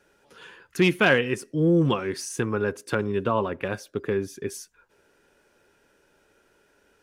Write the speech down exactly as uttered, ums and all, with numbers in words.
To be fair, it's almost similar to Tony Nadal, I guess, because it's